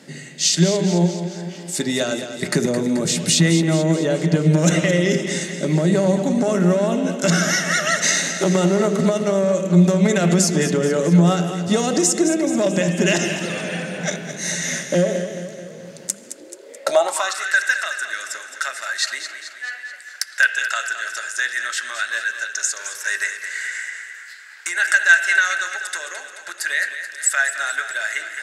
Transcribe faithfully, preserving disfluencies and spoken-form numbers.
שלמה פריאל כדום מש בשיינו יגדם מוהי מויוק מורון man och man och de mina bussvedor jag man ja det skulle nog vara bättre man har faktiskt ترتقات اليوم خفاش لي ترتقات اليوم زي نوش ما على الترتسو سيده إنا قد أتينا هذا بقطورو بطرين فايتنا على إبراهيم